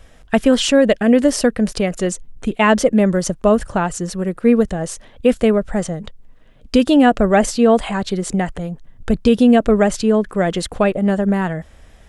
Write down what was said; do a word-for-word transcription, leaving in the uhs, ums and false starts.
I feel sure that under the circumstances, the absent members of both classes would agree with us if they were present. Digging up a rusty old hatchet is nothing, but digging up a rusty old grudge is quite another matter.